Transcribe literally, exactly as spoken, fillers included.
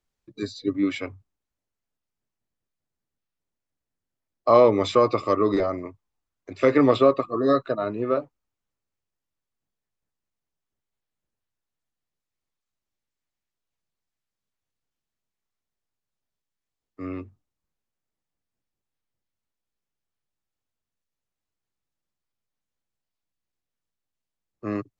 ديستريبيوشن. اه، مشروع تخرجي عنه. انت فاكر مشروع تخرجك كان عن ايه بقى؟ امم.